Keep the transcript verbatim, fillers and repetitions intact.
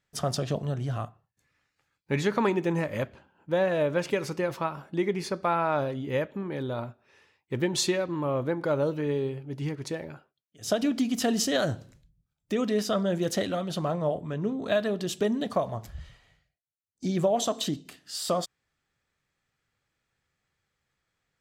transaktion, jeg lige har. Når de så kommer ind i den her app, hvad, hvad sker der så derfra? Ligger de så bare i appen, eller ja, hvem ser dem, og hvem gør hvad ved, ved de her kvitteringer? Ja, så er det jo digitaliseret. Det er jo det, som vi har talt om i så mange år, men nu er det jo det spændende kommer. I vores optik, så